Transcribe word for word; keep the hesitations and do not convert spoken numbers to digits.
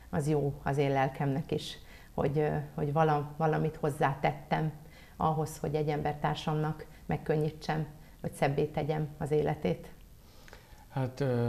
az jó az én lelkemnek is, hogy, hogy valamit hozzátettem ahhoz, hogy egy embertársamnak megkönnyítsem, vagy szebbé tegyem az életét. Hát